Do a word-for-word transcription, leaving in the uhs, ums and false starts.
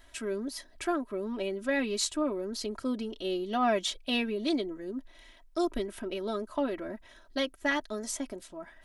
rooms, trunk room, and various storerooms, including a large, airy linen room, opened from a long corridor like that on the second floor.